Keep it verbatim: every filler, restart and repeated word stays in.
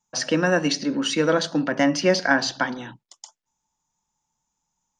l'esquema de distribució de les competències a Espanya.